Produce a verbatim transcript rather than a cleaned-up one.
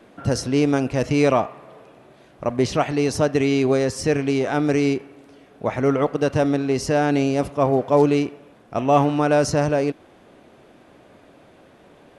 تسليما كثيرا. رب اشرح لي صدري ويسر لي أمري واحلل عقدة من لساني يفقه قولي. اللهم لا سهل إلا